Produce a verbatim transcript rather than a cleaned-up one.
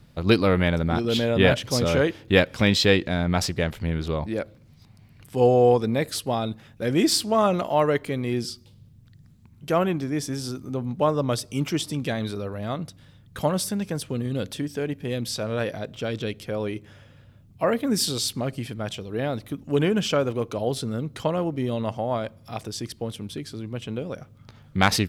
Littler man of the match. Littler man of the yeah, match, clean so, sheet. Yeah, clean sheet. Uh, massive game from him as well. Yep. For the next one, now this one I reckon is going into this. This is the, one of the most interesting games of the round. Coniston against Woonona, two thirty p.m. Saturday at J J Kelly. I reckon this is a smoky for match of the round. Woonona show they've got goals in them. Conno will be on a high after six points from six, as we mentioned earlier. Massive